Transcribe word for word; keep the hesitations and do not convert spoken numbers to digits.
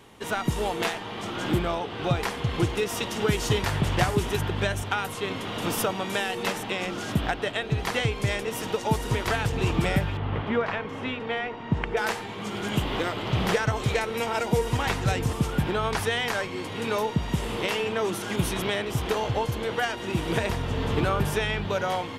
It's our format, you know, but with this situation, that was just the best option for Summer Madness. And at the end of the day, man, this is the ultimate rap league, man. If you're an M C, man, you gotta, you gotta, you gotta know how to hold a mic, like, you know what I'm saying? Like, you know, ain't no excuses, man. This is the ultimate rap league, man. You know what I'm saying? But um.